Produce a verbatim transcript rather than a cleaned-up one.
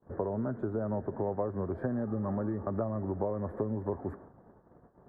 Парламент ще взе едно такова важно решение да намали данък добавена стойност върху